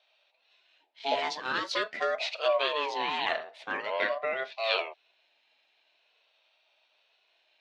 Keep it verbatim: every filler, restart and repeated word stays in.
He has also coached in Venezuela for a number of years.